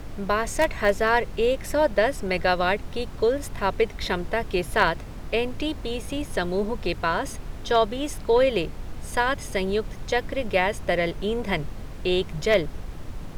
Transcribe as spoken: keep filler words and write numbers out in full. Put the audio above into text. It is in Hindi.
बासठ हजार एक सौ दस मेगावाट की कुल स्थापित क्षमता के साथ एन टी पी सी समूह के पास चौबीस कोयले, सात संयुक्त चक्र गैस तरल ईंधन, एक जल